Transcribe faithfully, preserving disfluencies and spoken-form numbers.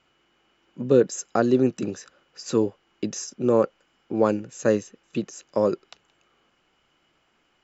birds are living things so it's not one size fits all